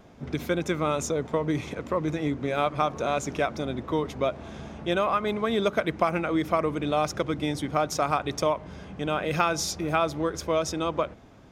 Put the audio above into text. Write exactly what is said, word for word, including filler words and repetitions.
Definitive answer, probably I probably think you have to ask the captain and the coach, but you know, I mean, when you look at the pattern that we've had over the last couple of games, we've had Saha at the top, you know, it has it has worked for us, you know, but